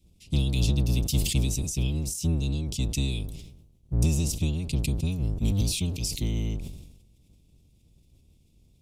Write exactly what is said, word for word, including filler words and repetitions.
Il a engagé des détectives privés. C'est, c'est vraiment le signe d'un homme qui était désespéré quelque part. Mais bien sûr, parce que